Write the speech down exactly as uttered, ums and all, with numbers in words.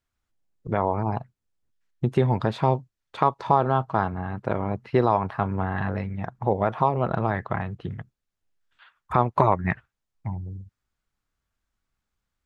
แบบว่าจริงๆผมก็ชอบชอบทอดมากกว่านะแต่ว่าที่ลองทำมาอะไรเงี้ยผมว่าทอดมันอร่อยกว่าจริงๆอะความกรอบเนี่ยอ๋อ